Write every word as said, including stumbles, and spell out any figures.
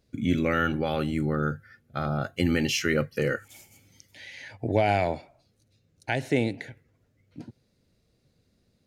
you learned while you were uh, in ministry up there? Wow. I think